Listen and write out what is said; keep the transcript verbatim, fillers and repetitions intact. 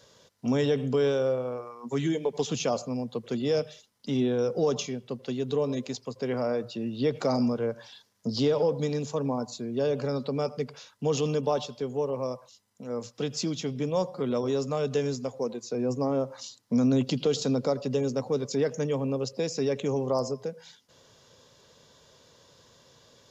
Ми якби воюємо по-сучасному, тобто є і очі, тобто є дрони, які спостерігають, є камери, є обмін інформацією. Я як гранатометник можу не бачити ворога в приціл чи в бінокль, але я знаю, де він знаходиться. Я знаю, на якій точці на карті, де він знаходиться, як на нього навестися, як його вразити.